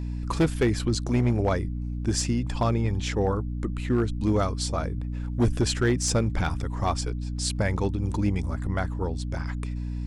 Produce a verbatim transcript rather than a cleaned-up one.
The cliff face was gleaming white, the sea tawny inshore but purest blue outside, with the straight sun path across it, spangled and gleaming like a mackerel's back.